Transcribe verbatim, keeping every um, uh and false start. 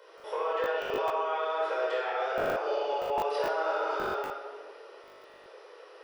فجمع فجعله